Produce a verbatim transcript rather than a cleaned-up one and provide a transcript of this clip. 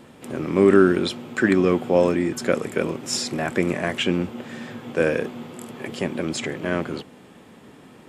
And the motor is pretty low quality. It's got like a snapping action that I can't demonstrate now because